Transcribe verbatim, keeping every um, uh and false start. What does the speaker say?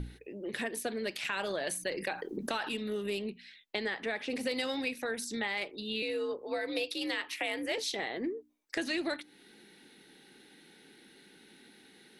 kind of some of the catalysts that got, got you moving in that direction? Because I know when we first met, you were making that transition because we worked